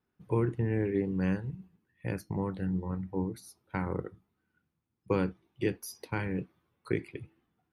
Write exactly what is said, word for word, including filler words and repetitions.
Ordinary man has more than one horse power, but gets tired quickly.